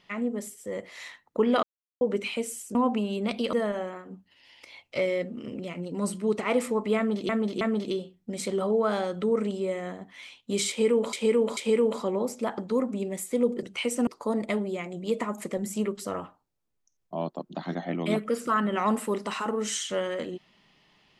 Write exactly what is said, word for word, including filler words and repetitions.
يعني بس كل أب بتحس إن هو بينقي كده، آه، يعني مظبوط، عارف هو بيعمل إيه- يعمل يعمل ايه، مش اللي هو دور ي- يشهره يشهره يشهره وخلاص، لا الدور بيمثله، بتحس انه اتقان قوي يعني، بيتعب في تمثيله بصراحة. اه طب ده حاجة حلوة هي جدا. قصة عن العنف والتحرش، آه،